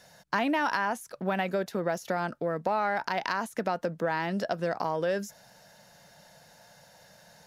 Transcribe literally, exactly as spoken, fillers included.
I now ask when I go to a restaurant or a bar, I ask about the brand of their olives.